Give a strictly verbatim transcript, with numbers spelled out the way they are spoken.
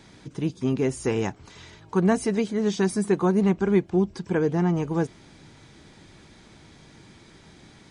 i tri knjige eseja. Kod nas je dve hiljade šesnaeste. godine prvi put prevedena njegova